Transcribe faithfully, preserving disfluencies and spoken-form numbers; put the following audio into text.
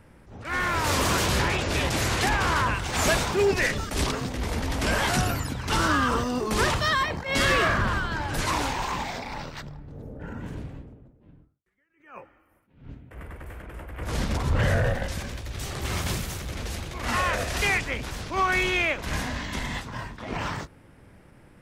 Let's do this! Revive me! Good to go. Outstanding! Who are you?